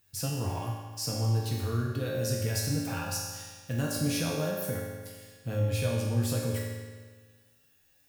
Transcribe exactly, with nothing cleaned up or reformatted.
Some raw, someone that you've heard uh, as a guest in the past, and that's Michelle Landfair. Uh, Michelle is a motorcycle